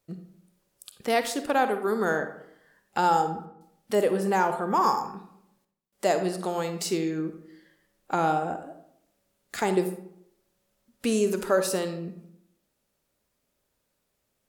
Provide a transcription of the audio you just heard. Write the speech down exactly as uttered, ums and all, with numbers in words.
they actually put out a rumor um, that it was now her mom that was going to uh, kind of be the person